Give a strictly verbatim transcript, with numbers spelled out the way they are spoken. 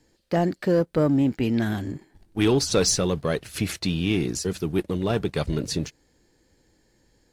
dan kepemimpinan. We also celebrate fifty years of the Whitlam Labor government's introduction.